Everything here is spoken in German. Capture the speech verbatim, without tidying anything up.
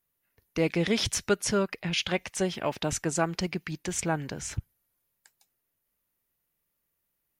Der Gerichtsbezirk erstreckt sich auf das gesamte Gebiet des Landes.